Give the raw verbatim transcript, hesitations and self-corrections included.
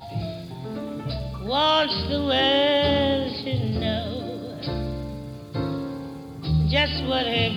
Wash the world to know just what her